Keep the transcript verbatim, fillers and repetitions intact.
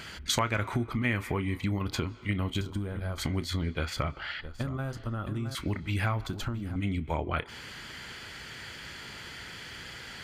So I got a cool command for you if you wanted to, you know, just do that, have some widgets on your desktop. And last but not least would be how to turn your menu bar white.